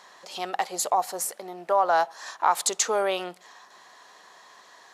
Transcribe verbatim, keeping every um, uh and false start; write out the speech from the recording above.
him at his office in Ndola after touring